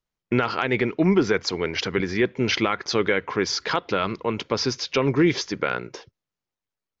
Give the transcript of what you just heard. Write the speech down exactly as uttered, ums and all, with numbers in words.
Nach einigen Umbesetzungen stabilisierten Schlagzeuger Chris Cutler und Bassist John Greaves die Band.